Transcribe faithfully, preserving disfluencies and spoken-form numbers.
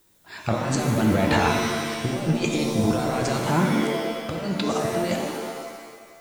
राजा बन बैठा। वो भी एक बुरा राजा था, परंतु अपने